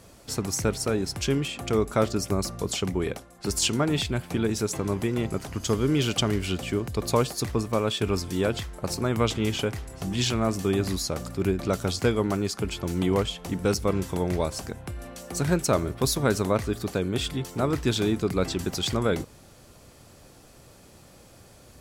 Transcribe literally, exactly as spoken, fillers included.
do serca jest czymś, czego każdy z nas potrzebuje. Zatrzymanie się na chwilę i zastanowienie nad kluczowymi rzeczami w życiu to coś, co pozwala się rozwijać, a co najważniejsze, zbliża nas do Jezusa, który dla każdego ma nieskończoną miłość i bezwarunkową łaskę. Zachęcamy, posłuchaj zawartych tutaj myśli, nawet jeżeli to dla Ciebie coś nowego.